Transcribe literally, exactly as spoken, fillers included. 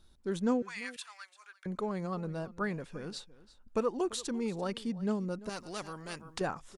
There's no way of telling what had been going on in that brain of his, but it looks to me like he'd known that that lever meant death.